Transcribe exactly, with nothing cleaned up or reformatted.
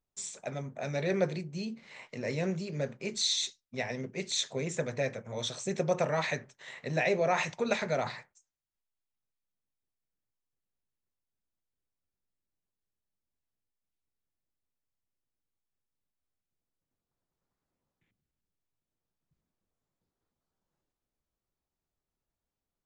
بص، انا انا ريال مدريد دي الايام دي ما بقتش يعني ما بقتش كويسه بتاتا. هو شخصيه البطل راحت، اللعيبه راحت، كل حاجه راحت.